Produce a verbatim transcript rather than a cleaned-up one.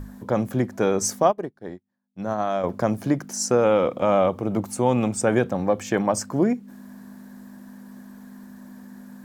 конфликта с фабрикой на конфликт с э, продукционным советом вообще Москвы.